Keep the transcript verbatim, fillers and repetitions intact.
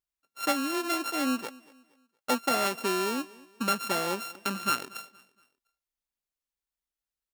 So you mentioned authority, muscle, and height.